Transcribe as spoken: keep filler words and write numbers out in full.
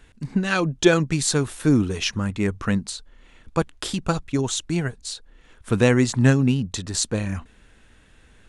"Now don't be so foolish, my dear Prince, but keep up your spirits, for there is no need to despair.